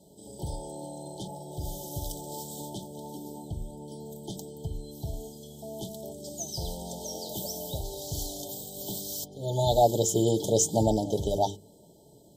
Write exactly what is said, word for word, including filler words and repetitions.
Yung mga kadre, si Chris naman ang titira.